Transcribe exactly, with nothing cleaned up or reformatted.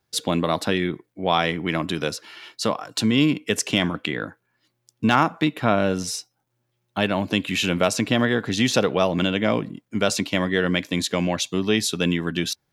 discipline, but I'll tell you why we don't do this. So to me, it's camera gear. Not because I don't think you should invest in camera gear, because you said it well a minute ago. Invest in camera gear to make things go more smoothly, so then you reduce